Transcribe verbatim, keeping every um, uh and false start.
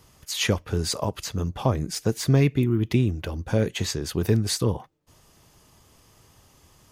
shoppers optimum points that may be redeemed on purchases within the store.